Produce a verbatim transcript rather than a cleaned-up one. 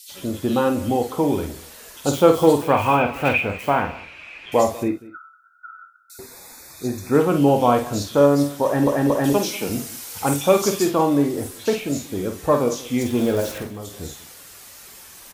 demand more cooling, and so calls for a higher pressure fan, whilst the is driven more by concerns for consumption and focuses on the efficiency of products using electric motors.